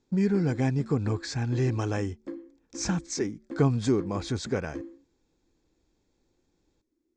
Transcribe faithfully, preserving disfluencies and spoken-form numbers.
मेरो लगानीको नोक्सानले मलाई साँच्चै कमजोर महसुस गरायो।